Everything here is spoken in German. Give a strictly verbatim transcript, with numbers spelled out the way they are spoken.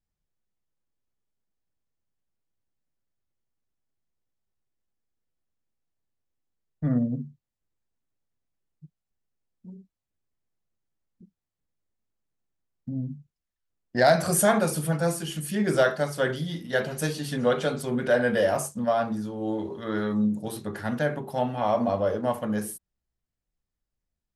Mhm. Mhm. Ja, interessant, dass du Fantastischen Vier gesagt hast, weil die ja tatsächlich in Deutschland so mit einer der ersten waren, die so ähm, große Bekanntheit bekommen haben, aber immer von der